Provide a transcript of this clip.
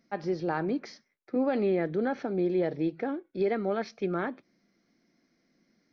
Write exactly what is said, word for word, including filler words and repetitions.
Els islàmics provenia d'una família rica i era molt estimat.